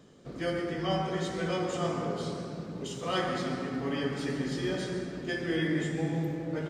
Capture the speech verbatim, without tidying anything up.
Διότι τιμά τρεις μεγάλους άντρες που σφράγγισαν την πορεία της Εκκλησίας και του ελληνισμού με